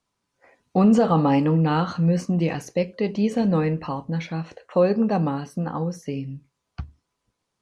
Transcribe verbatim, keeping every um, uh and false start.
Unserer Meinung nach müssen die Aspekte dieser neuen Partnerschaft folgendermaßen aussehen.